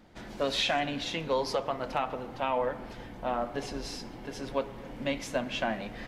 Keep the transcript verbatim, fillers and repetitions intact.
those shiny shingles up on the top of the tower. Uh, this is this is what makes them shiny.